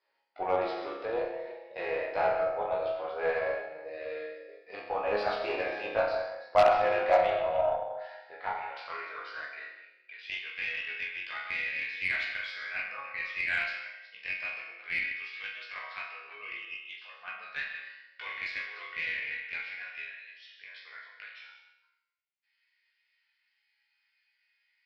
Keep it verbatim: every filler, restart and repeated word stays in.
puro disfrute, eh, tal, bueno, después de, de, de poner esas piedrecitas para hacer el camino, el camino sólido. O sea que, que sí, yo te, yo te invito a que sigas perseverando, que sigas intentando cumplir tus sueños, trabajando duro y, y formándote, porque seguro que, que al final tienes, tienes tu recompensa.